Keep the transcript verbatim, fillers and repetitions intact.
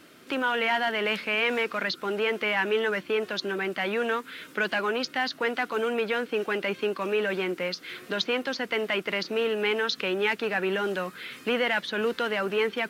La última oleada del E G M, correspondiente a mil novecientos noventa y uno, Protagonistas cuenta con un millón cincuenta y cinco mil oyentes, doscientos setenta y tres mil menos que Iñaki Gabilondo, líder absoluto de audiencia